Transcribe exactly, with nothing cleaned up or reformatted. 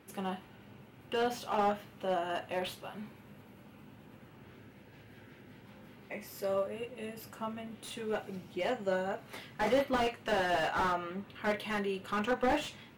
It's going to dust off the air spun. Okay, so it is coming together. I did like the um, hard candy contour brush.